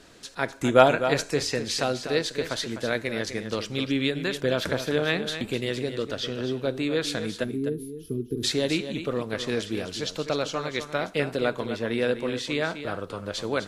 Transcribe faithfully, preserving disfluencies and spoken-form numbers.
activar aquestes cent altres que facilitarà que n'hi hagi dos mil vivendes per als castellonencs i que n'hi hagi dotacions educatives, sanitàries, terciari i prolongació dels vials. És tota la zona que està entre la comissaria de policia i la rotonda següent.